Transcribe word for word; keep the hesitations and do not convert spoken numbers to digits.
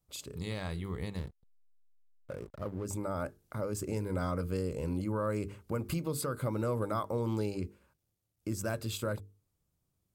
it. Yeah, you were in it. I, I was not. I was in and out of it, and you were already. When people start coming over, not only is that distraction